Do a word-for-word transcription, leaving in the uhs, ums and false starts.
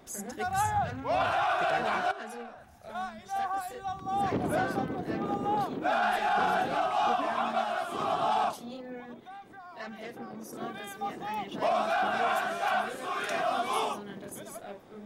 Tipps, Tricks, ähm, Gedanken. Also ähm, ich sage das jetzt auch schon, Routinen ähm, helfen uns, ne, dass wir eine Entscheidung nicht nur treffen, sondern dass es auch